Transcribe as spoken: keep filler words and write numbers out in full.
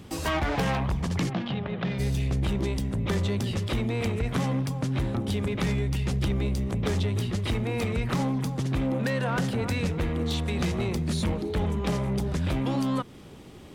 Kimi büyük, kimi böcek, kimi kum. Kimi büyük, kimi böcek, kimi kum. Merak edip hiçbirini sordum mu? Bunlar